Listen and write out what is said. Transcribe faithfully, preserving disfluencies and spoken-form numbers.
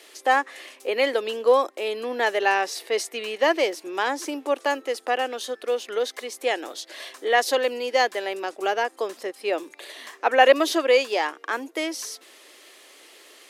Está en el domingo en una de las festividades más importantes para nosotros los cristianos, la solemnidad de la Inmaculada Concepción. Hablaremos sobre ella. Antes,